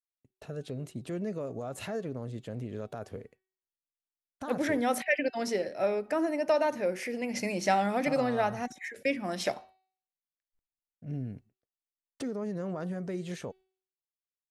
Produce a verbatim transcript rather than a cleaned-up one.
它的整体就是那个我要猜的这个东西，整体就到大腿。大呃，不是，你腿要猜这个东西。呃，刚才那个到大腿是那个行李箱，然后这个东西啊，啊，它其实非常的小。嗯，这个东西能完全背一只手。